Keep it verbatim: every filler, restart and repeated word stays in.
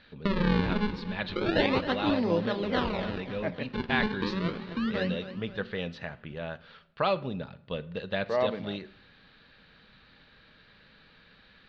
They have this magical thing with the loud moment when uh, they go beat the Packers and, and uh, make their fans happy. Uh, probably not, but th- that's probably definitely... Not.